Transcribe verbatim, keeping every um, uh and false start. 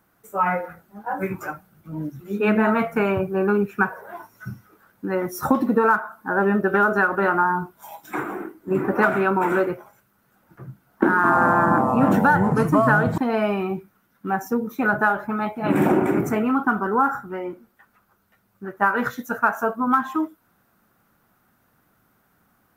שיהיה באמת לעילוי נשמת. זה זכות גדולה, הרבי מדבר על זה הרבה, על להתפטר ביום ההולדת. י' שבט הוא בעצם תאריך מהסוג של התאריכים האלה, מציינים אותם בלוח, וזה תאריך שצריך לעשות בו משהו.